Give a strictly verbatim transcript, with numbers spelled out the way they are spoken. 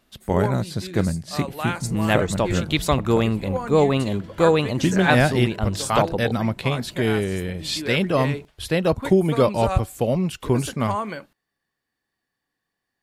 Spoiler, så skal man se filmen. Never stop. She keeps on going and going and going, and she's absolutely unstoppable. Er den amerikanske stand-up, stand-up komiker og performance kunstner